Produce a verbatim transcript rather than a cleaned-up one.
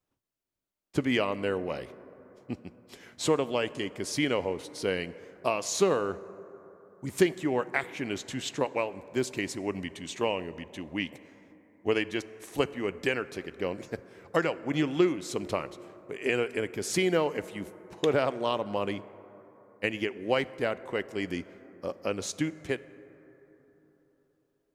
to be on their way. Sort of like a casino host saying, uh, sir, we think your action is too strong. Well, in this case, it wouldn't be too strong, it would be too weak. Where they just flip you a dinner ticket going, or no, when you lose sometimes. In a, in a casino, if you put out a lot of money and you get wiped out quickly, the uh, an astute pit